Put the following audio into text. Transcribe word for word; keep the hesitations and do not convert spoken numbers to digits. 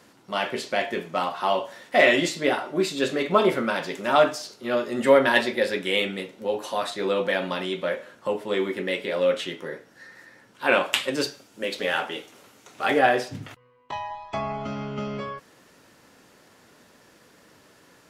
my perspective about how, hey, it used to be we should just make money from Magic. Now it's, you know, enjoy Magic as a game. It will cost you a little bit of money, but hopefully we can make it a little cheaper. I don't know, it just makes me happy. Bye guys.